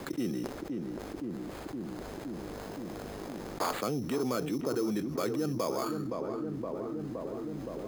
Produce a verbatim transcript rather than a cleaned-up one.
ini, ini, ini, ini, ini. Pasang gear maju pada unit bagian bawah.